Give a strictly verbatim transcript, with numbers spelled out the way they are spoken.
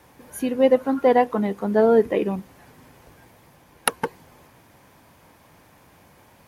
Sirve de frontera con el condado de Tyrone.